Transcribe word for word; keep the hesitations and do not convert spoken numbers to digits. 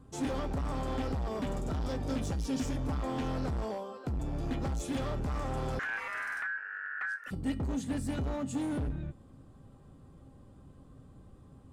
Je suis encore là, arrête de me chercher, je suis pas là. Là je suis encore là. Des coups je les ai rendus.